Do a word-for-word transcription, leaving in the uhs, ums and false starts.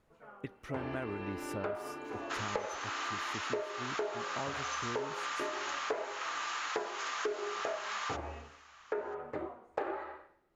It primarily serves the town's active fishing fleet and also tourists.